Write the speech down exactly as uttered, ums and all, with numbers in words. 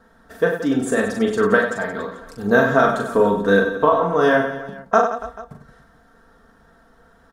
fifteen centimeter rectangle. I now have to fold the bottom layer up